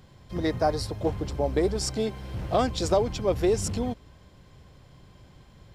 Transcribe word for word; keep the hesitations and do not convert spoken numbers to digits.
Militares do Corpo de Bombeiros que, antes da última vez que o